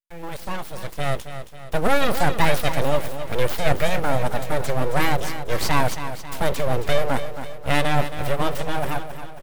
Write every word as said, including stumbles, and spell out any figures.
myself as a kid. The rules are basic enough. When you see a Beamer with a twenty-one Reds, you shout twenty-one Beamer. You know, if you want to know how